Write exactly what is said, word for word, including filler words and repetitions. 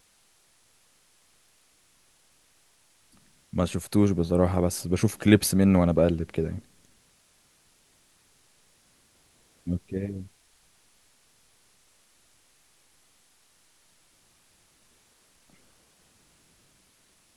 ما شفتوش بصراحة، بس بشوف كليبس منه وانا بقلب كده يعني. اوكي.